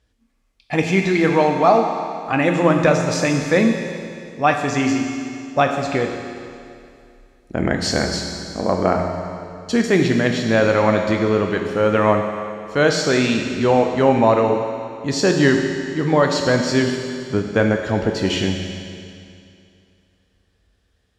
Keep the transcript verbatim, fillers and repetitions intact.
And if you do your role well, and everyone does the same thing, life is easy. Life is good. That makes sense. I love that. Two things you mentioned there that I want to dig a little bit further on. Firstly, your your model. You said you're, you're more expensive than the competition.